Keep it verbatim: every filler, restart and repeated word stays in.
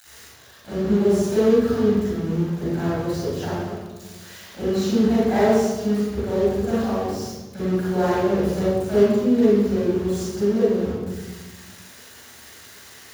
And he was very clear to me that I was a child. And she had asked you to go to the house and inquire if that Frankie and David was still living.